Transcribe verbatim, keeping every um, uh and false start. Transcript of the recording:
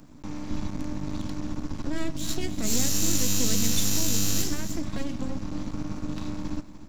Вообще-то я тоже сегодня в школу в двенадцать пойду.